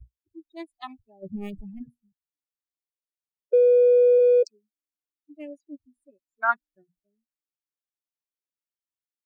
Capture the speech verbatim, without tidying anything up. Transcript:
Just after I was married to Henderson. I was fifty-six, last birthday.